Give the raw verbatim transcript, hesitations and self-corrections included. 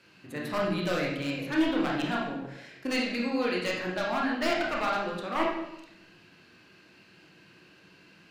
이제 전 리더에게 상의도 많이 하고. 근데 미국을 이제 간다고 하는데 아까 말한 것처럼